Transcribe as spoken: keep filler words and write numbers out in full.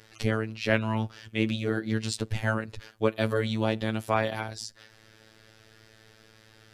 care in general. Maybe you're you're just a parent, whatever you identify as.